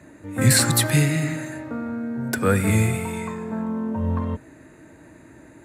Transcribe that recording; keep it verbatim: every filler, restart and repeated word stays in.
이 судьбе твоей